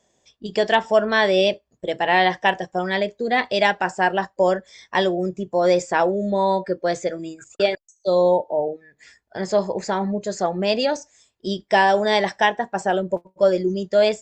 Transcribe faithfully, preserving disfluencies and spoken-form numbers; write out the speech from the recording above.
y que otra forma de preparar las cartas para una lectura era pasarlas por algún tipo de sahumo, que puede ser un incienso o un... Nosotros usamos muchos sahumerios y cada una de las cartas pasarle un poco del humito ese